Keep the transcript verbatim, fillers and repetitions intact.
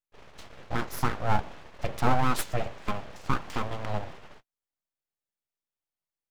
That's Satwa, Victoria Street and Fort Canning Road.